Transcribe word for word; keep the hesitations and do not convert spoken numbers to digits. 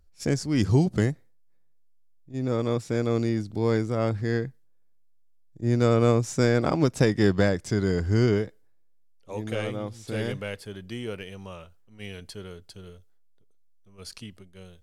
since we hooping, you know what I'm saying, on these boys out here, you know what I'm saying, I'm going to take it back to the hood. Okay, you know what I'm saying? Take it back to the D or the M I? I mean, to the, to the, the Mesquite gun.